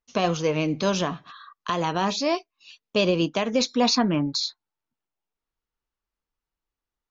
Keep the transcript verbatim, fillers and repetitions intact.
peus de ventosa a la base per evitar desplaçaments.